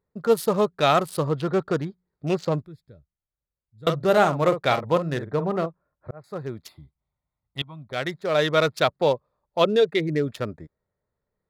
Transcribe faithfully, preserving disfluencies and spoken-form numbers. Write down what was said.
ଙ୍କ ସହ କାର୍ ସହଯୋଗ କରି ମୁଁ ସନ୍ତୁଷ୍ଟ, ଯଦ୍ୱାରା ଆମର କାର୍ବନ ନିର୍ଗମନ ହ୍ରାସ ହେଉଛି ଏବଂ ଗାଡ଼ି ଚଳାଇବାର ଚାପ ଅନ୍ୟ କେହି ନେଉଛନ୍ତି।